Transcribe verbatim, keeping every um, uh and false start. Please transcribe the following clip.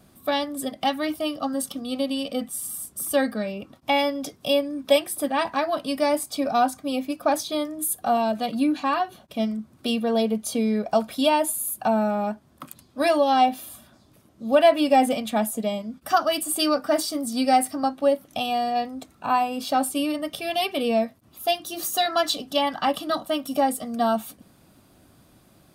friends and everything on this community. It's so great. And in thanks to that, I want you guys to ask me a few questions uh, that you have. Can be related to L P S, uh, real life, whatever you guys are interested in. Can't wait to see what questions you guys come up with, and I shall see you in the Q and A video. Thank you so much again. I cannot thank you guys enough.